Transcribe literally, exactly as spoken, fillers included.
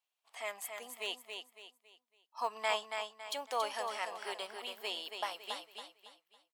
Times tiếng Việt. Hôm nay chúng tôi hân hạnh gửi đến quý vị bài viết